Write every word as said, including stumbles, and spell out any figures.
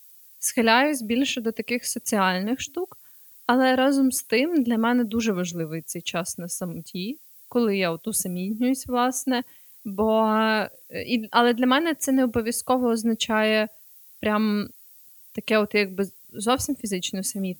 Схиляюсь більше до таких соціальних штук, але разом з тим для мене дуже важливий цей час на самоті, коли я от усамітнююсь, власне. Бо, е, і, але для мене це не обов'язково означає прям таке от якби зовсім фізичне